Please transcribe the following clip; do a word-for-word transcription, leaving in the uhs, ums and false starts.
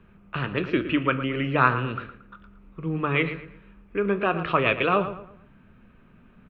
อ่านหนังสือพิมพ์วันนี้หรือยังรู้ไหมเรื่องดังกลายเป็นข่าวใหญ่ไปแล้ว